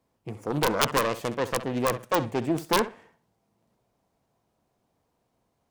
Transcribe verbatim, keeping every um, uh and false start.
In fondo l'opera è sempre stata divertente, giusto?